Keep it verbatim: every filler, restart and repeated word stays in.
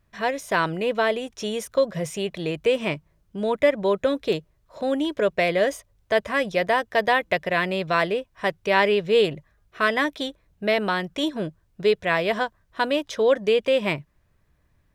हर सामने वाली चीज़ को घसीट लेते हैं, मोटरबोटों के, खूनी प्रोपेलर्स, तथा यदा कदा टकराने वाले हत्यारे व्हेल, हालांकि, मैं मानती हूँ, वे प्रायः, हमें छोड़ देते हैं